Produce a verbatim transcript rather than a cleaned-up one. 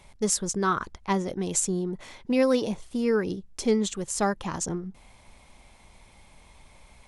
This was not, as it may seem, merely a theory tinged with sarcasm.